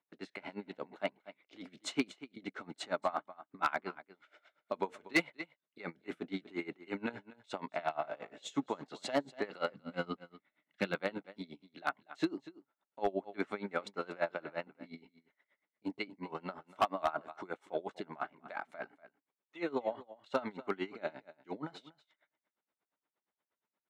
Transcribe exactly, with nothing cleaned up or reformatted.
Så det skal handle lidt omkring likviditet i det kommenterbare marked. Og hvorfor det? Jamen det er fordi, det er et emne, som er super interessant, det er med relevant i lang tid, og det vil for egentlig også stadig være relevant i en del måneder fremadrettet, kunne jeg forestille mig i hvert fald. Derudover så er min kollega Jonas